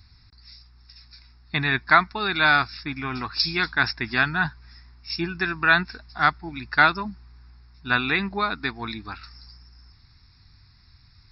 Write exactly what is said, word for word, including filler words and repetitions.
En el campo de la filología castellana, Hildebrand ha publicado "La lengua de Bolívar.